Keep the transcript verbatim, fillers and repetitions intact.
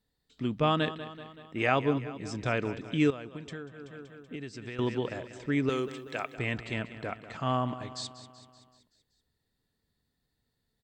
Bluebonnet. The album is entitled Eli Winter. It is available at three lobed dot bandcamp dot com. I